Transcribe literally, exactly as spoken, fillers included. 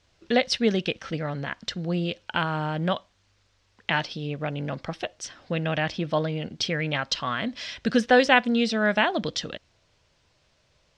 let's really get clear on that. We are not out here running nonprofits. We're not out here volunteering our time because those avenues are available to it.